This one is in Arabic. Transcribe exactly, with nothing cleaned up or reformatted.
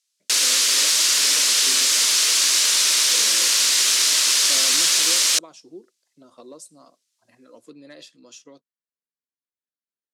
فالمنحة ديّة سبع شهور، إحنا خلّصنا يعني إحنا المفروض نناقش المشروع